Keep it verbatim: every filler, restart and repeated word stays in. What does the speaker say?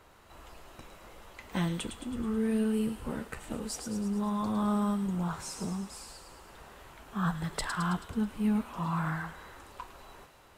and really work those long muscles on the top of your arm.